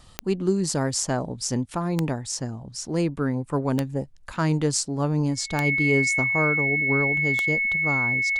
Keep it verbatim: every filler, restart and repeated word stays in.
we'd lose ourselves and find ourselves laboring for one of the kindest, lovingest ideas the hard old world has yet devised.